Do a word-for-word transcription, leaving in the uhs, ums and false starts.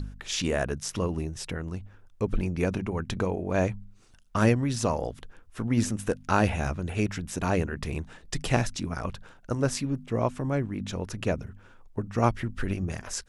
she added slowly and sternly, opening the other door to go away. I am resolved, for reasons that I have and hatreds that I entertain, to cast you out, unless you withdraw from my reach altogether, or drop your pretty mask.